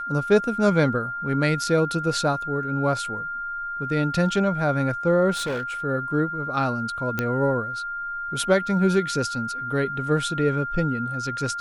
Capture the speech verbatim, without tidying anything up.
On the fifth of November, we made sail to the southward and westward, with the intention of having a thorough search for a group of islands called the Auroras, respecting whose existence a great diversity of opinion has existed.